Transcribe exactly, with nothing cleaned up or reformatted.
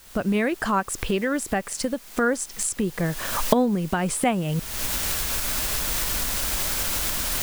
But Mary Cox paid her respects to the first speaker only by saying,